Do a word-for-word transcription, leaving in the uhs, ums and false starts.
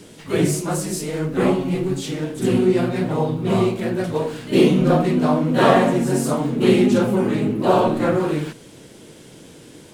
Christmas is here, bringing good cheer to young and old, meek and the bold. Ding dong, ding dong, that is a song, we joyful ring, all caroling.